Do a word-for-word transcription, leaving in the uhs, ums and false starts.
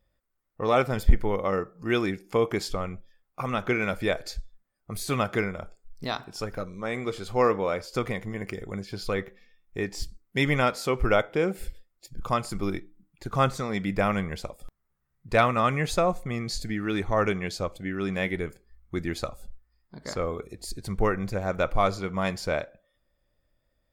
Or a lot of times people are really focused on, I'm not good enough yet. I'm still not good enough. Yeah. It's like, uh, my English is horrible. I still can't communicate. When it's just like, it's maybe not so productive to constantly to constantly be down on yourself. Down on yourself means to be really hard on yourself, to be really negative with yourself. Okay. So it's it's important to have that positive mindset.